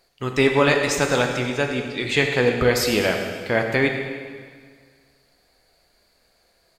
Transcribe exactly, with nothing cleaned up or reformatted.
Notevole è stata l'attività di ricerca del Brasile, caratteri-